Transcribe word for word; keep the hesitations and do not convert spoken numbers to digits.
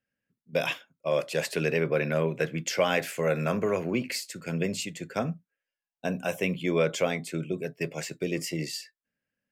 or just to let everybody know that we tried for a number of weeks to convince you to come. And I think you are trying to look at the possibilities